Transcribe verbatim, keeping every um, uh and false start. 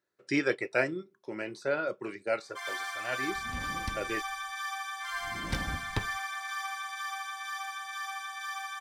A partir d'aquest any comença a prodigar-se pels escenaris a des